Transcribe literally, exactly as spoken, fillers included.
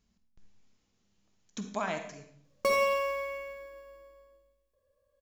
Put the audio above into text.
тупая ты